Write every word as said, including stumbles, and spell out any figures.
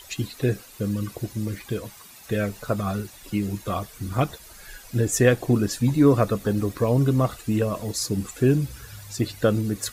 Geschichte, wenn man gucken möchte, ob der Kanal Geodaten hat. Ein sehr cooles Video hat der Bendo Brown gemacht, wie er aus so einem Film sich dann mit